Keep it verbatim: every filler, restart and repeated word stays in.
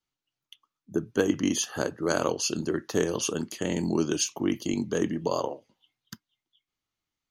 The babies had rattles in their tails and came with a squeaking baby bottle.